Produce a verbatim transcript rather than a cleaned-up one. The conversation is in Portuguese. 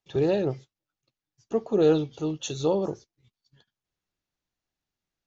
aventureiro? procurando pelo tesouro.